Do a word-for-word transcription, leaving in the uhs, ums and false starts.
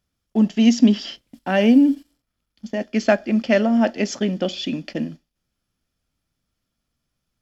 und wies mich ein. Sie hat gesagt, im Keller hat es Rinderschinken.